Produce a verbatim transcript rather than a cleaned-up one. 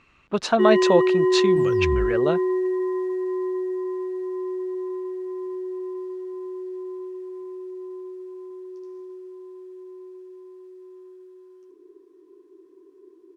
But am I talking too much, Marilla?